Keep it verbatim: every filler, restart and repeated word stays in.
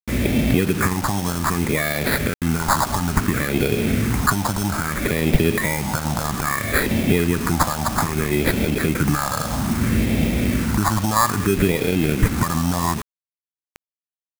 Hier the concourse and gas and the suspended behind it. Incident fact and it all bend down back. Here it contains coding and printed matter. This is not a digital image, but a node